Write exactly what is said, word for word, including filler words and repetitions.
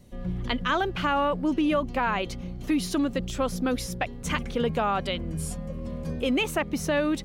And Alan Power will be your guide through some of the Trust's most spectacular gardens. In this episode,